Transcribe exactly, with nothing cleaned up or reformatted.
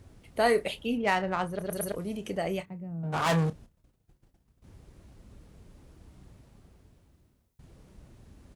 طيب احكي لي عن العذراء، قولي لي كده اي حاجة عنه.